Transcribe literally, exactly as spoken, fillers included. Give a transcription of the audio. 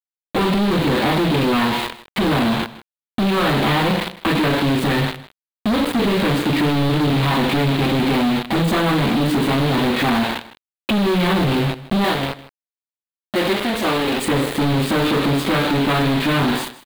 or do with your everyday life. Hello. You are an addict or drug user. What's the difference between needing to have a drink every day and someone that uses any other drug? In reality, none. The difference only exists in your social construct regarding drugs.